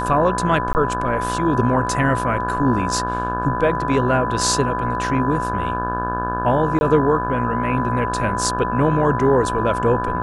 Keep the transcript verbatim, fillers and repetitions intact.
followed to my perch by a few of the more terrified coolies, who begged to be allowed to sit up in the tree with me. All the other workmen remained in their tents, but no more doors were left open.